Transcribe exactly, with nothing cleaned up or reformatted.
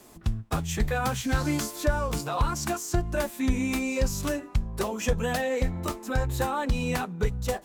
A čekáš na výstřel, zda láska se trefí, jestli toužebné je to tvé přání, aby tě